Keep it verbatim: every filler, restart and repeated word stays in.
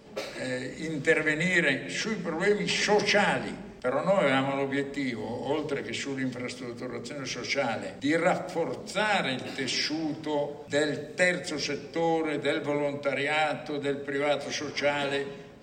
eh, intervenire sui problemi sociali. Però noi avevamo l'obiettivo, oltre che sull'infrastrutturazione sociale, di rafforzare il tessuto del terzo settore, del volontariato, del privato sociale,